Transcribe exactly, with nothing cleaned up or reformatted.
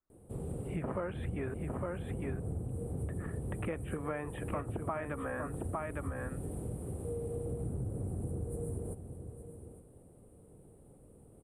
He first used, he first used to get revenge on Spider-Man. On Spider-Man.